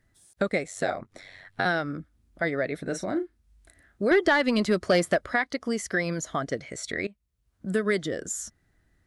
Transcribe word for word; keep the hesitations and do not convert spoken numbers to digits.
Okay, so, um, are you ready for this one? We're diving into a place that practically screams haunted history. The Ridges.